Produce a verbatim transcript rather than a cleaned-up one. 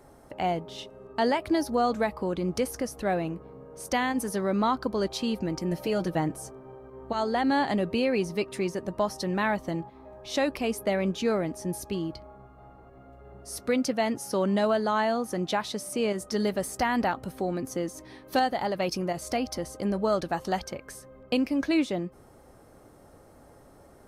Edge. Alekna's world record in discus throwing stands as a remarkable achievement in the field events, while Lemma and Obiri's victories at the Boston Marathon showcased their endurance and speed. Sprint events saw Noah Lyles and Jascha Sears deliver standout performances, further elevating their status in the world of athletics. In conclusion,